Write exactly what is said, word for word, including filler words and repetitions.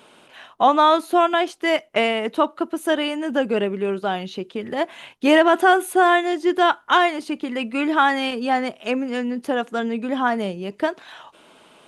Ondan sonra işte e, Topkapı Sarayı'nı da görebiliyoruz aynı şekilde. Yerebatan Sarnıcı da aynı şekilde Gülhane, yani Eminönü taraflarına, Gülhane'ye yakın.